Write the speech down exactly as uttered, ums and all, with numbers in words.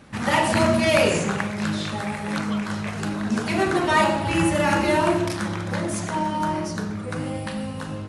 That's okay. Give him the mic, please, Arabia.